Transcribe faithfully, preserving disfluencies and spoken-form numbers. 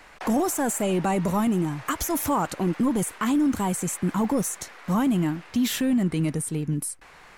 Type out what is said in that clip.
Großer Sale bei Bräuninger. Ab sofort und nur bis einunddreißigsten August. Bräuninger, die schönen Dinge des Lebens.